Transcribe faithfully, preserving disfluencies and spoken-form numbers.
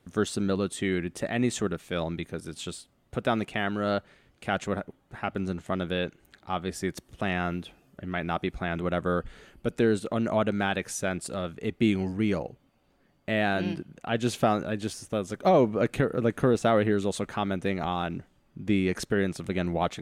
verisimilitude to any sort of film, because it's just put down the camera, catch what ha- happens in front of it. Obviously, it's planned. It might not be planned, whatever. But there's an automatic sense of it being real. And mm. I just found, I just thought, it's like, oh, like Kurosawa here is also commenting on the experience of, again, watching